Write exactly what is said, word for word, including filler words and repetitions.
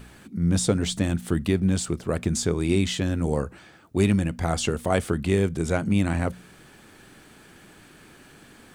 misunderstand forgiveness with reconciliation, or, wait a minute, Pastor, if I forgive, does that mean I have